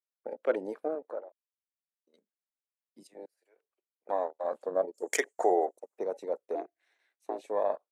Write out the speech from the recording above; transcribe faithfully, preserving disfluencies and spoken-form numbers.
やっぱり日本から移住する、まあ、となると結構勝手が違って、最初は